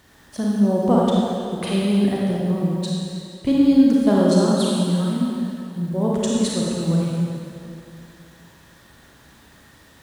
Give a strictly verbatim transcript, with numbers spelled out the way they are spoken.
Then Warbod, who came in at that moment, pinioned the fellow's arms from behind, and Bob took his weapon away.